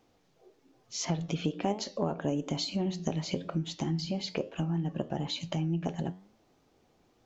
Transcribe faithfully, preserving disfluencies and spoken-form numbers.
Certificats o acreditacions de les circumstàncies que proven la preparació tècnica de la prova.